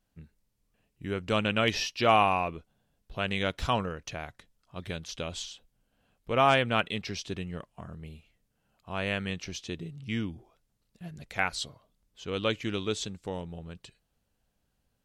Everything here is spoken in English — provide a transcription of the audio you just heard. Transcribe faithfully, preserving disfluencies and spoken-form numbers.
You have done a nice job planning a counterattack against us, but I am not interested in your army. I am interested in you and the castle. So I'd like you to listen for a moment